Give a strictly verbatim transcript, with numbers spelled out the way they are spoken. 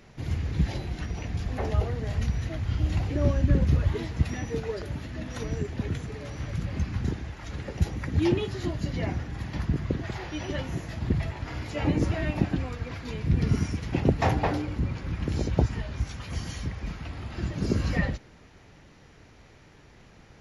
No, I know, but it never worked. You need to talk to Jen. Because Jen is getting annoyed with me because she says, because it's Jen.